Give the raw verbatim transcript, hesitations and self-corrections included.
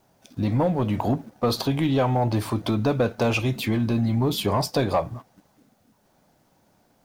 Les membres du groupe postent régulièrement des photos d'abattage rituel d'animaux sur Instagram.